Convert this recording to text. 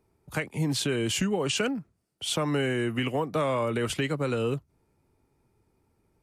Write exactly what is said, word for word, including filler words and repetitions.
omkring hendes øh, syvårige søn, som øh, ville rundt og lave slik og ballade.